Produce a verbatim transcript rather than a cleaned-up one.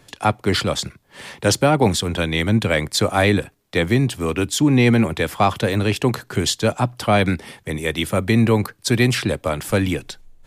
Abgeschlossen. Das Bergungsunternehmen drängt zur Eile. Der Wind würde zunehmen und der Frachter in Richtung Küste abtreiben, wenn er die Verbindung zu den Schleppern verliert.